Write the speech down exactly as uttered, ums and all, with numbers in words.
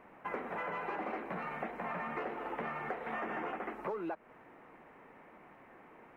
Con la